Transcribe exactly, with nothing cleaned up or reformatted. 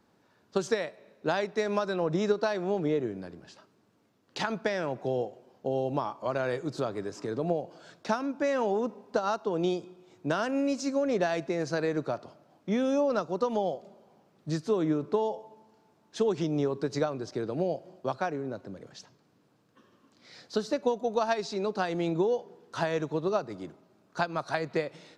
そして来店までのリードタイムも見えるようになりました。キャンペーンをこう、まあ、我々打つわけですけれども、キャンペーンを打った後に何日後に来店されるかというようなことも実を言うと商品によって違うんですけれども分かるようになってまいりました。そして広告配信のタイミングを変えることができる、まあ、変えて